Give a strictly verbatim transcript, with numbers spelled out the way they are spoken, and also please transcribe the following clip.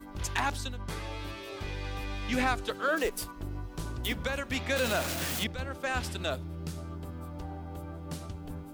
It's absent of. You have to earn it. You better be good enough. You better fast enough.